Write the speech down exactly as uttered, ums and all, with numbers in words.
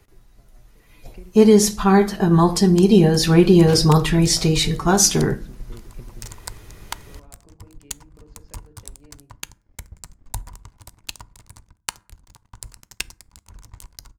It is part of Multimedios Radio's Monterey Station cluster.